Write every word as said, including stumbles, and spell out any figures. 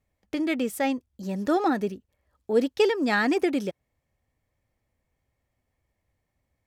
ട്ടിൻറെ design എന്തോ മാതിരി. ഒരിക്കലും ഞാനിതിടില്ല.